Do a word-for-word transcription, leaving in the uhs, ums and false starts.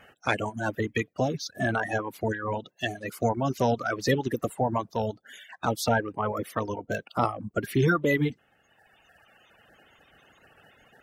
I don't have a big place, and I have a four-year-old and a four-month-old. I was able to get the four-month-old outside with my wife for a little bit. Um, but if you hear a baby,